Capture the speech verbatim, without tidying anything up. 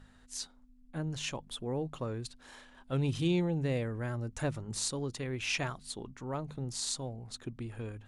and the shops were all closed. Only here and there around the tavern solitary shouts or drunken songs could be heard.